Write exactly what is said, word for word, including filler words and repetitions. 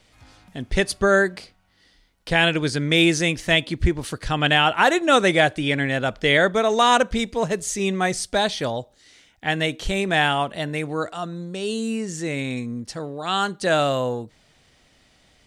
and Pittsburgh. Canada was amazing. Thank you, people, for coming out. I didn't know they got the internet up there, but a lot of people had seen my special, and they came out, and they were amazing. Toronto.